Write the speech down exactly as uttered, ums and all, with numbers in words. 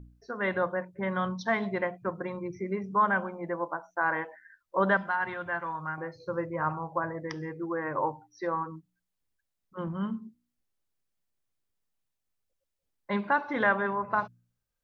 Adesso vedo perché non c'è il diretto Brindisi-Lisbona, quindi devo passare o da Bari o da Roma. Adesso vediamo quale delle due opzioni. Mm-hmm. E infatti l'avevo fatto